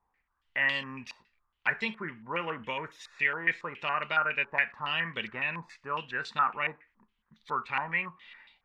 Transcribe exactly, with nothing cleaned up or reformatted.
And I think we really both seriously thought about it at that time, but again, still just not right for timing.